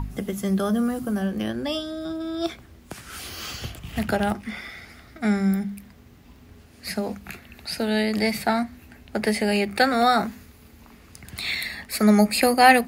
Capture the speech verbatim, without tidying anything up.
で別にどうでもよくなるんだよね。だからうんそうそれでさ、私が言ったのはその目標がある